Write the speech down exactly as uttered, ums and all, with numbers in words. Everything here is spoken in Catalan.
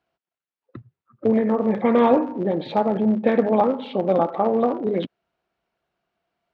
Un enorme fanal llançava llum tèrbola sobre la taula i les